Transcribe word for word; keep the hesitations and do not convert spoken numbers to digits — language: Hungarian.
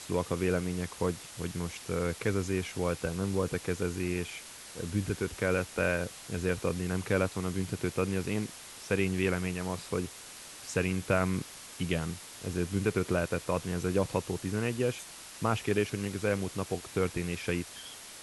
a vélemények, hogy, hogy most kezezés volt-e, nem volt-e kezezés, büntetőt kellett-e ezért adni, nem kellett volna büntetőt adni. Az én szerény véleményem az, hogy szerintem igen, ezért büntetőt lehetett adni, ez egy adható tizenegyes. Más kérdés, hogy még az elmúlt napok történéseit